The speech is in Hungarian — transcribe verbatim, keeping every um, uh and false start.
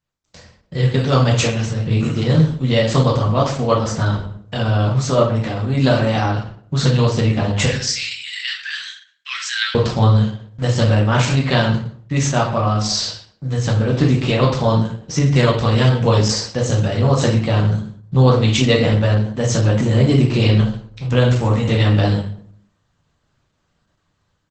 Egyébként olyan meccsek lesznek még idén, ugye szombaton Watford, aztán uh, huszonharmadikán Villarreal, huszonnyolcadikán Chelsea, otthon december másodikán, Crystal Palace december ötödikén otthon, szintén otthon Young Boys december nyolcadikán, Norwich idegenben december tizenegyedikén, Brentford idegenben